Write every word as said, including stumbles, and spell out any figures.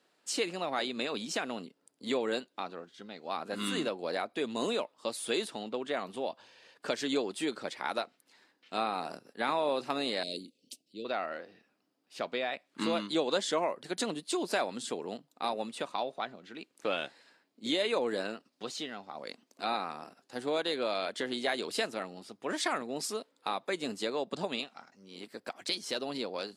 窃听的话一没有一项证据，有人啊就是指美国啊，在自己的国家对盟友和随从都这样做，可是有据可查的啊。然后他们也有点小悲哀，说有的时候这个证据就在我们手中啊，我们却毫无还手之力。对，也有人不信任华为啊，他说这个这是一家有限责任公司，不是上市公司啊，背景结构不透明啊，你搞这些东西我